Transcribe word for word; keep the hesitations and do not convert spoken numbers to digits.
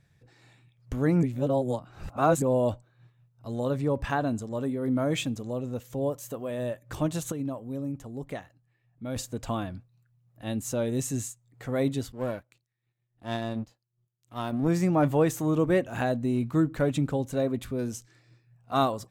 bring a lot of your patterns, a lot of your emotions, a lot of the thoughts that we're consciously not willing to look at most of the time. And so this is courageous work. And I'm losing my voice a little bit. I had the group coaching call today, which was, uh, it was